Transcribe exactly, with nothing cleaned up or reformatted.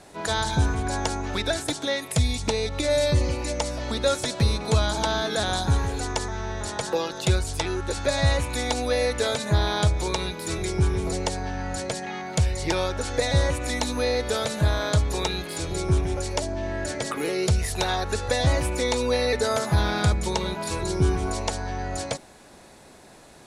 We don't see plenty again. We don't see big wahala. But you're still the best thing we don't happen to me. You're the best thing we don't happen to me. Grace, not the best thing we don't happen to me.